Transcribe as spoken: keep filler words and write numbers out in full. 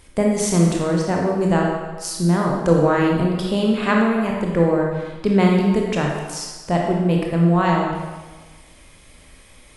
Then the centaurs that were without smelled the wine and came hammering at the door, demanding the draughts that would make them wild.